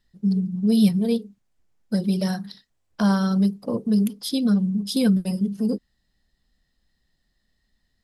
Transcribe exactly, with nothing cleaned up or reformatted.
ừ, nguy hiểm nữa đi, bởi vì là ờ, mình cũng- mình khi mà khi mà mình ví dụ